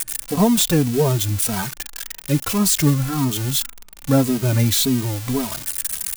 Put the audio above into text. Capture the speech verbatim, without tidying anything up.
The homestead was, in fact, a cluster of houses rather than a single dwelling.